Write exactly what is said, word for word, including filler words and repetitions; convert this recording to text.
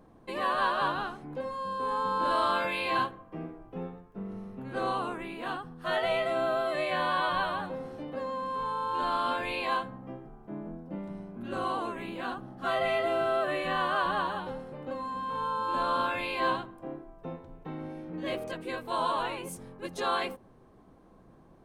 Gloria, Gloria, hallelujah. Gloria, Gloria, hallelujah. Gloria, lift up your voice with joy.